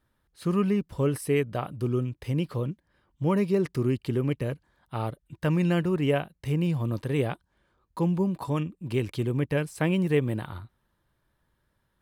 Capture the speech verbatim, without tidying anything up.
Suruli falls ᱥᱮ ᱫᱟᱜᱫᱩᱞᱩᱱ ᱛᱷᱮᱱᱤ ᱠᱷᱚᱱ ᱢᱚᱲᱮᱜᱮᱞ ᱛᱩᱨᱩᱭ ᱠᱤᱞᱳᱢᱤᱴᱟᱨ ᱟᱨ ᱛᱟᱹᱢᱤᱞᱱᱟᱹᱲᱩ ᱨᱮᱭᱟᱜ ᱛᱷᱮᱱᱤ ᱦᱚᱱᱚᱛ ᱨᱮᱭᱟᱜ ᱠᱩᱢᱵᱩᱢ ᱠᱷᱚᱱ ᱜᱮᱞ ᱠᱤᱞᱳᱢᱤᱴᱟᱨ ᱥᱟᱹᱜᱤᱧ ᱨᱮ ᱢᱮᱱᱟᱜᱼᱟ ᱾